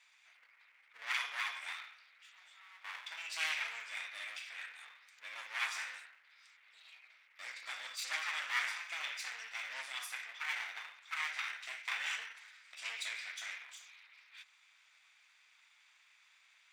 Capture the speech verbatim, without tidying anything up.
지각하면 나의 성격을 괜찮는데 어디서 왔을 때 화를 내다 화내지 않겠다는 개인적인 결정인 거죠.